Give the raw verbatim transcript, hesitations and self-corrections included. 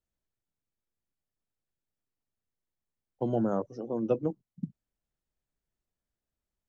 هم ما يعرفوش اصلا ده ابنه.